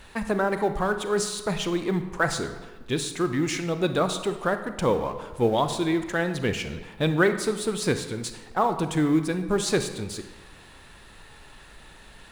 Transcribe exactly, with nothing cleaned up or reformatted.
Mathematical parts are especially impressive. Distribution of the dust of Krakatoa, velocity of transmission, and rates of subsidence, altitudes and persistency.